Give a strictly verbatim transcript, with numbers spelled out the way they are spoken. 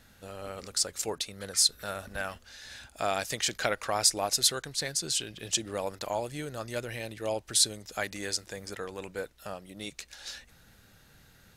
Uh, looks like fourteen minutes uh, now. Uh, I think should cut across lots of circumstances. Should, it should be relevant to all of you. And on the other hand, you're all pursuing ideas and things that are a little bit um, unique.